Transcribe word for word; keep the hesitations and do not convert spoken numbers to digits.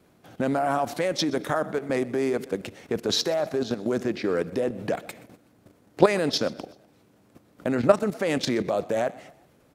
No matter how fancy the carpet may be, if the, if the staff isn't with it, you're a dead duck. Plain and simple. And there's nothing fancy about that.